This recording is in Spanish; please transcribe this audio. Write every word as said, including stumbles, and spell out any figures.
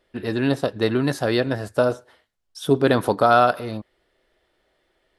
De lunes a, de lunes a viernes estás súper enfocada en